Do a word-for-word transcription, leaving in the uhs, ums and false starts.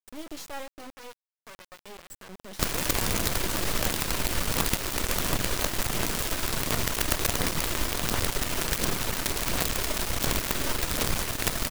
این بیشتر فیلم‌های خانوادگی هستن